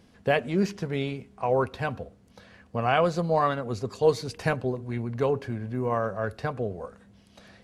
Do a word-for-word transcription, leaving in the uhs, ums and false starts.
That used to be our temple. When I was a Mormon, it was the closest temple that we would go to to do our, our temple work.